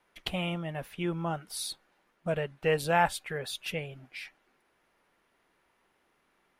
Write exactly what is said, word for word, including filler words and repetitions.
came in a few months, but a disastrous change.